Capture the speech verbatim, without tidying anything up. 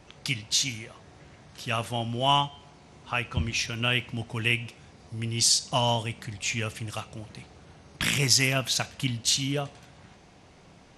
culture, qui avant moi, High Commissioner avec mon collègue ministre Art et Culture, fin raconter. Préserve sa culture